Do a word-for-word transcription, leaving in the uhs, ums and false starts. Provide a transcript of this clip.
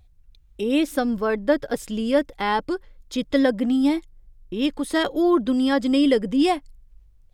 एह् संवर्धत असलीयत ऐप चित्त लग्गनी ऐ। एह् कुसै होर दुनिया जनेही लगदी ऐ।